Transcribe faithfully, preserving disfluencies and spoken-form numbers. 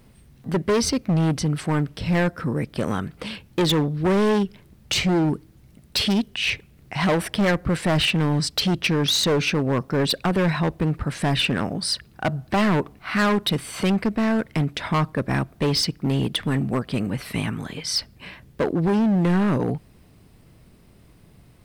The Basic Needs Informed Care Curriculum is a way to teach healthcare professionals, teachers, social workers, other helping professionals about how to think about and talk about basic needs when working with families. But we know